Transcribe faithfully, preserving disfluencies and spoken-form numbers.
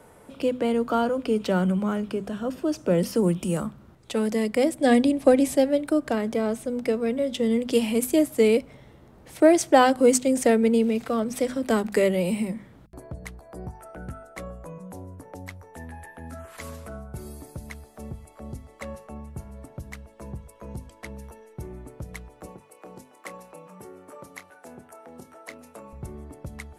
के पैरोकारों के जान माल के तहफ़्फ़ुज़ पर जोर दिया। चौदह अगस्त उन्नीस सौ सैंतालीस को कायद-ए-आज़म गवर्नर जनरल की हैसियत से फर्स्ट फ्लैग होइस्टिंग सेरेमनी में कौम से खिताब कर रहे हैं।